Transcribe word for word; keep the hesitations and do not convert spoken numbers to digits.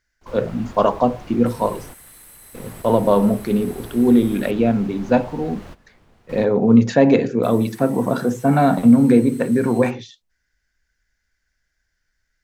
آآ مفارقات كبيرة خالص، الطلبة ممكن يبقوا طول الأيام بيذاكروا آآ ونتفاجئ ف أو يتفاجئوا في آخر السنة إنهم جايبين تقدير وِحِش.